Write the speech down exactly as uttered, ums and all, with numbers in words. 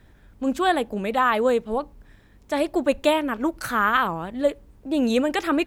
มึงช่วยอะไรกูไม่ได้เว้ยเพราะว่าจะให้กูไปแก้นัดลูกค้าเหรอเลยอย่างนี้มันก็ทำให้